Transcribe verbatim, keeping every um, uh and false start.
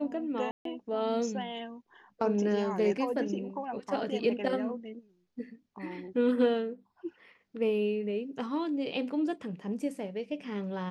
Cấp một. Ok, Vâng. không sao. Còn chị à, hỏi về thế cái thôi chứ chị cũng phần không làm hỗ khó trợ thì tiền yên mày cả gì đâu tâm. nên. Ờ. Về đấy đó, như em cũng rất thẳng thắn chia sẻ với khách hàng là